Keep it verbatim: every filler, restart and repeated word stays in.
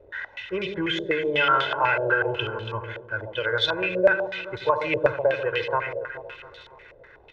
In più segna al ritorno la vittoria casalinga e quasi fa perdere tanto.